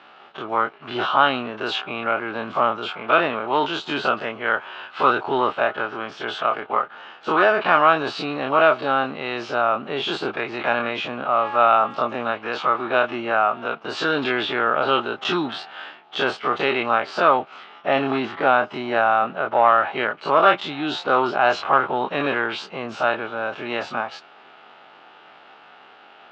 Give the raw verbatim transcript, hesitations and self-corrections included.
work behind the screen rather than in front of the screen. But anyway, we'll just do something here for the cool effect of doing stereoscopic work. So we have a camera in the scene, and what I've done is um, it's just a basic animation of um, something like this, where we got the, uh, the the cylinders here, so the tubes just rotating like so, and we've got the um, a bar here. So I like to use those as particle emitters inside of uh, three D S Max.